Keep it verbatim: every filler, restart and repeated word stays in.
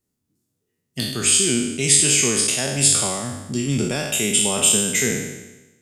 In pursuit, Ace destroys Cadby's car, leaving the Batcave lodged in a tree.